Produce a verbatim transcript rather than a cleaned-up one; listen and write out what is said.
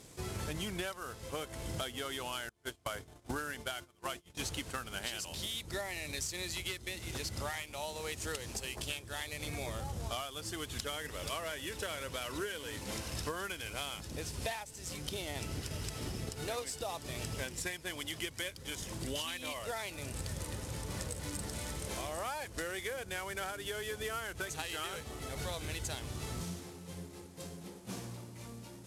And you never hook a yo-yo iron fish by rearing back with the rod. You just keep turning the handle. Just keep grinding. As soon as you get bit, you just grind all the way through it until you can't grind anymore. All right, let's see what you're talking about. All right, you're talking about really burning it, huh? As fast as you can. No stopping. And same thing, when you get bit, just wind keep hard. Keep grinding. All right, very good. Now we know how to yo-yo the iron. Thank you, John. That's how you do it. No problem, anytime.